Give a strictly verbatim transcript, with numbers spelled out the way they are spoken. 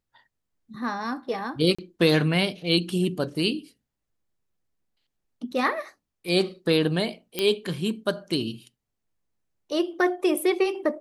हाँ क्या? एक पेड़ में एक ही पत्ती। क्या? एक पेड़ में एक ही पत्ती। एक पत्ती, सिर्फ एक